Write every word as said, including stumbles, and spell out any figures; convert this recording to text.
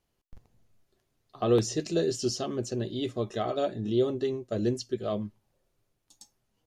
Alois Hitler ist zusammen mit seiner Ehefrau Clara in Leonding bei Linz begraben.